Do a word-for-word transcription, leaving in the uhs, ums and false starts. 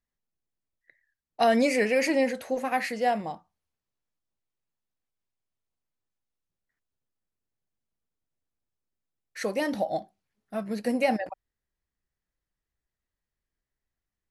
呃，你指这个事情是突发事件吗？手电筒啊，不是跟电没关。